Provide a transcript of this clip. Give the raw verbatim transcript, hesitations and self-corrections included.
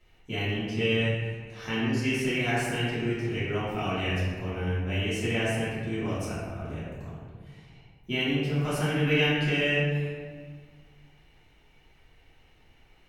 یعنی اینکه هنوز یه سری هستن که روی تلگرام فعالیت میکنن و یه سری هستن که توی واتساپ فعالیت میکنن. یعنی اینکه میخواستم اینو بگم که